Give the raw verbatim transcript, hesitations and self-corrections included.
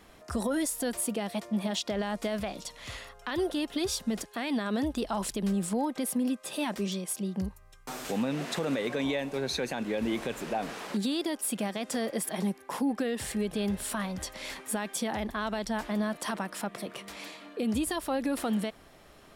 größte Zigarettenhersteller der Welt. Angeblich mit Einnahmen, die auf dem Niveau des Militärbudgets liegen. Jede Zigarette ist eine Kugel für den Feind, sagt hier ein Arbeiter einer Tabakfabrik. In dieser Folge von Welt